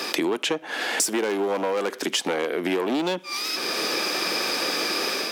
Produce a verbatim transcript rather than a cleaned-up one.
Ti uče, sviraju ono električne violine.